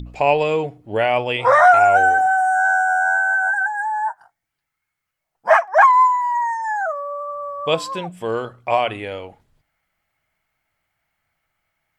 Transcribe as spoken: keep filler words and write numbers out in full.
Apollo Rally Owl. Bustin' Fur Audio.